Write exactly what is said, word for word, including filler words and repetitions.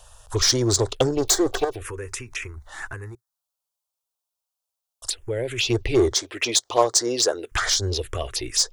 for she was not only too clever for their teaching, and an wherever she appeared she produced parties and the passions of parties.